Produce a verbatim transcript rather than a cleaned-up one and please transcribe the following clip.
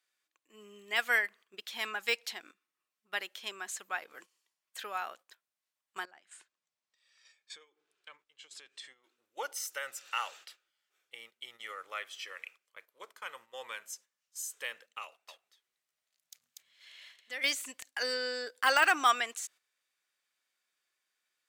never became a victim, but I became a survivor throughout my life. So I'm interested to what stands out in, in your life's journey? Like what kind of moments stand out? There isn't a, a lot of moments